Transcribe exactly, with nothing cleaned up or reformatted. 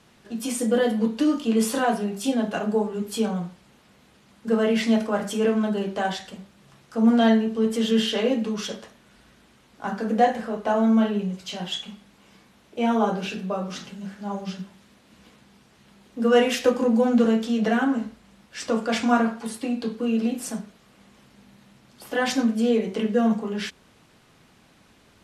Идти собирать бутылки или сразу идти на торговлю телом? Говоришь, нет квартиры в многоэтажке. Коммунальные платежи шеи душат. А когда-то хватало малины в чашке и оладушек бабушкиных на ужин. Говоришь, что кругом дураки и драмы, что в кошмарах пустые тупые лица. Страшно в девять ребенку лишь.